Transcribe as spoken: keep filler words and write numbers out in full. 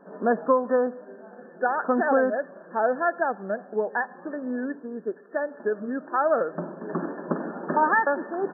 Miz Goldie, start conclude. telling us how her government will actually use these extensive new powers. I have to say